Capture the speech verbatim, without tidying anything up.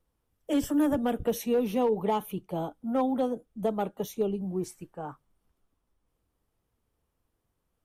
És una demarcació geogràfica, no una demarcació lingüística.